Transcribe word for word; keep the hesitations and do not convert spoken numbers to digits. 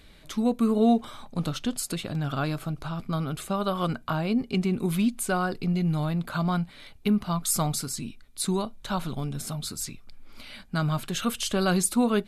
Tourbüro, unterstützt durch eine Reihe von Partnern und Förderern, ein in den Ovidsaal in den Neuen Kammern im Park Sanssouci zur Tafelrunde Sanssouci. Namhafte Schriftsteller, Historiker,